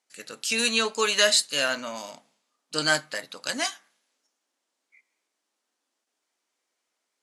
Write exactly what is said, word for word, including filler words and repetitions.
けど急に怒り出してあの怒鳴ったりとかね。